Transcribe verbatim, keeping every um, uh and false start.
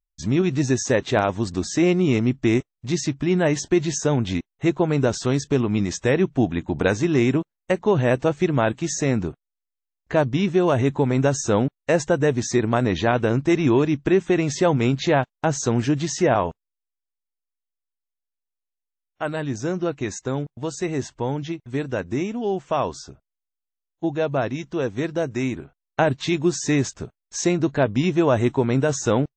dois mil e dezessete avos do C N M P, disciplina a expedição de recomendações pelo Ministério Público Brasileiro, é correto afirmar que, sendo cabível a recomendação, esta deve ser manejada anterior e preferencialmente à ação judicial. Analisando a questão, você responde, verdadeiro ou falso? O gabarito é verdadeiro. Artigo sexto. Sendo cabível a recomendação,